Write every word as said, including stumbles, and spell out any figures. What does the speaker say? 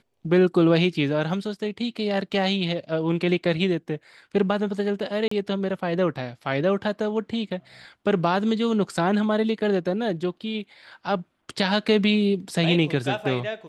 बिल्कुल वही चीज़, और हम सोचते हैं ठीक है यार क्या ही है, अ, उनके लिए कर ही देते हैं। फिर बाद में पता चलता है अरे ये तो मेरा फ़ायदा उठाया, फ़ायदा उठाता है वो ठीक है, पर बाद में जो नुकसान हमारे लिए कर देता है ना, जो कि आप चाह के भी सही भाई नहीं कर खुद का सकते हो। फायदा